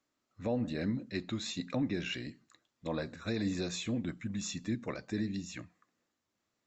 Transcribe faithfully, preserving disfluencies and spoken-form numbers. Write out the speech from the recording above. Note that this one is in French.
Van Diem est aussi engagé dans la réalisation de publicités pour la télévision.